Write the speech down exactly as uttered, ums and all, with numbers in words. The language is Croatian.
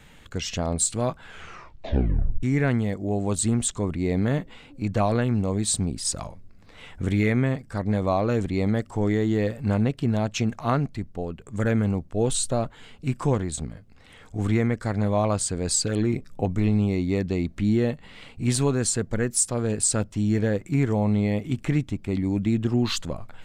kršćanstva, iranje u ovo zimsko vrijeme i dala im novi smisao. Vrijeme karnevala je vrijeme koje je na neki način antipod vremenu posta i korizme. U vrijeme karnevala se veseli, obilnije jede i pije, izvode se predstave, satire, ironije i kritike ljudi i društva,